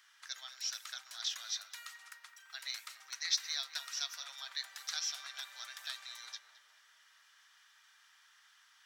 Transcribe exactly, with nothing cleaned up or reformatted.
કરવાનું સરકારનું આશ્વાસન અને વિદેશથી આવતા મુસાફરો માટે ઓછા સમયના ક્વોરન્ટાઇનની યોજના